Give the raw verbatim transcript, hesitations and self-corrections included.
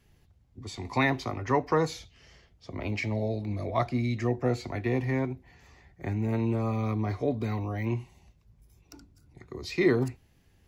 with some clamps on a drill press, some ancient old Milwaukee drill press that my dad had, and then uh, my hold down ring that goes here.